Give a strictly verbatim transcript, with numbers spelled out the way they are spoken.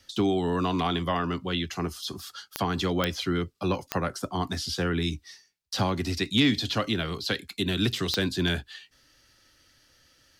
store or an online environment where you're trying to sort of find your way through a, a lot of products that aren't necessarily targeted at you to try, you know, so in a literal sense, in a